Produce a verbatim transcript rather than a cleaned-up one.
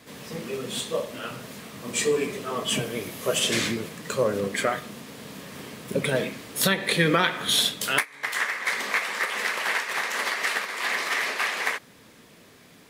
I think it would stop now. I'm sure you can answer any questions in the corridor track. Okay, thank you, Max.